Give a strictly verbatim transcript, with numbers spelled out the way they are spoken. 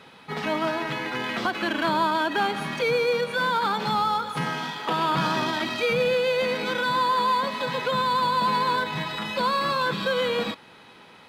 От радости за нас один раз в год.